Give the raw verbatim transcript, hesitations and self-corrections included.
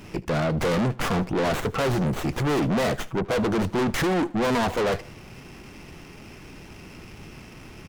It, uh, then Trump lost the presidency. Three, next, Republicans blew two runoff elections.